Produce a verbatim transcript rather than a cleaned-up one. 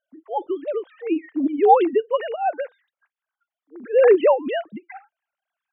Posso ver os seis milhões de toneladas. Grande aumento de